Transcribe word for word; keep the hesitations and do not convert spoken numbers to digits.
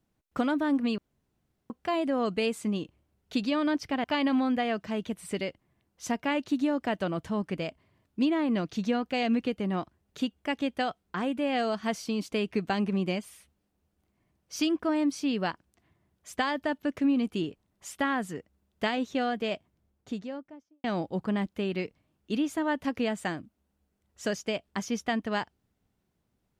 この番組は北海道をベースに企業の力、社会の問題を解決する社会起業家とのトークで、未来の起業家へ向けてのきっかけとアイデアを発信していく番組です。進行 エムシー はスタートアップコミュニティスターズ代表で起業家支援を行っている入澤拓也さん、そしてアシスタントは